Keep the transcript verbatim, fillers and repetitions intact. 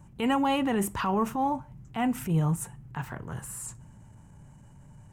in a way that is powerful and feels effortless.